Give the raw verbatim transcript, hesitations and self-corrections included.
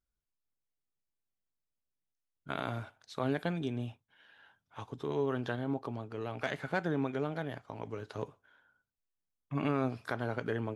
Heeh, soalnya kan gini, aku tuh rencananya mau ke Magelang. Kayak kakak dari Magelang kan ya, kalau nggak boleh tahu. Heeh, karena kakak dari